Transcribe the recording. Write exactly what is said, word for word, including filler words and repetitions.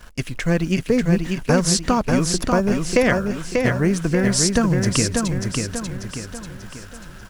If you try to eat baby, they'll stop you by the hair and raise the very stones against you.